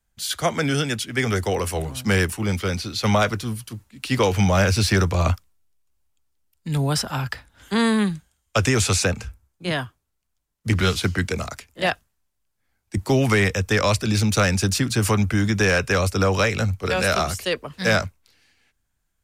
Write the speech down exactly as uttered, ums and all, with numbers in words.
så kom med nyheden, jeg ved ikke, om det er i går eller forgårs, med fugleinfluenza. Så Maja, du, du kigger over på mig, og så siger du bare... Noahs ark. Mm. Og det er jo så sandt. Ja. Yeah. Vi bliver nødt til at bygge den ark. Ja. Yeah. Det gode ved, at det er os, der ligesom tager initiativ til at få den bygget, det er, at det er os, der laver reglerne på det den der ark. Ja.